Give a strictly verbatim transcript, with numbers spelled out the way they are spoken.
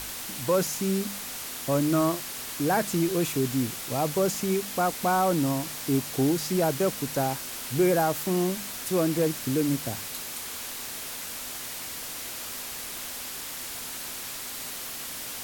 bọ́ sí ọ̀nà láti Òṣòdì wàá bọ́ sí pápá ọ̀nà Èkó sí Abẹ́òkúta gbéra fún two hundred kilometre.